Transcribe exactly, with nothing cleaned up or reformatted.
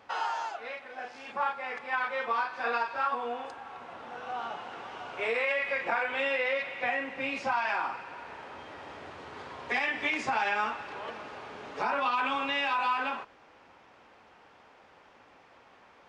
एक लतीफा कह के आगे बात चलाता हूँ। एक घर में एक टाइम पीस आया, टाइम पीस आया, घर वालों ने